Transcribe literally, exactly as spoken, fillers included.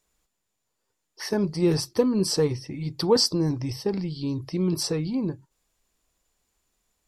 Tamedyazt tamensayt yettwassnen di talliyin timensayin.